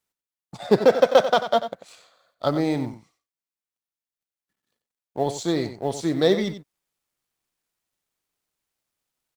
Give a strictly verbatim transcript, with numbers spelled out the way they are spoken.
I mean, we'll see. We'll see. Maybe